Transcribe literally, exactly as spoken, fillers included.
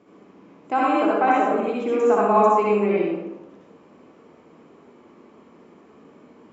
Tell me the price of B B Q Sambal Sting Ray.